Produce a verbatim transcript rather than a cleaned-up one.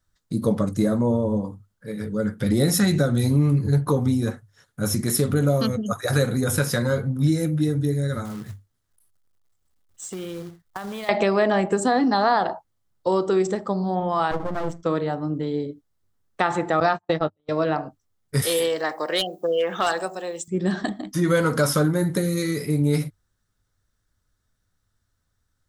y compartíamos, eh, bueno, experiencias y también eh, comida. Así que siempre los, los días de río se hacían a- bien, bien, bien agradables. Sí. Ah, mira, qué bueno. ¿Y tú sabes nadar? ¿O tuviste como alguna historia donde casi te ahogaste o te llevó la, eh, la corriente o algo por el estilo? Sí, bueno, casualmente en